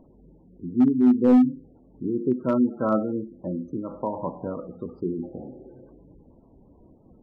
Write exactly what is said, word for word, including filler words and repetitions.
Unilever, Utica Gardens and Singapore Hotel Association.